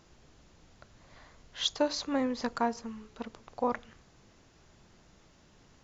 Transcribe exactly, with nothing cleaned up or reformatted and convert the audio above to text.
что с моим заказом про попкорн